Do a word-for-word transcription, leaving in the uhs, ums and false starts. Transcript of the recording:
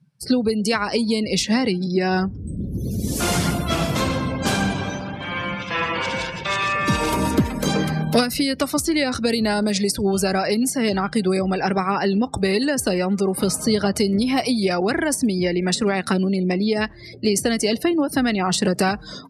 أسلوب دعائي إشهاري. وفي تفاصيل أخبارنا، مجلس وزراء سينعقد يوم الأربعاء المقبل سينظر في الصيغة النهائية والرسمية لمشروع قانون المالية لسنة ألفين وثمانية عشر